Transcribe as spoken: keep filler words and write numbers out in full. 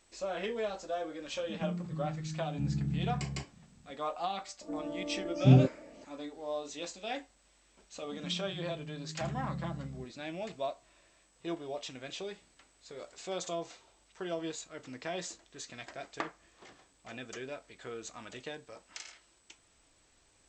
So here we are today, we're going to show you how to put the graphics card in this computer. I got asked on YouTube about it, I think it was yesterday. So we're going to show you how to do this camera. I can't remember what his name was, but he'll be watching eventually. So first off, pretty obvious, open the case, disconnect that too. I never do that because I'm a dickhead, but